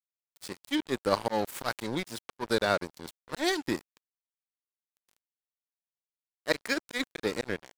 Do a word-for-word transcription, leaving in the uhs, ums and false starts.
Shit, you did the whole fucking, we just pulled it out and just branded. A good thing for the internet.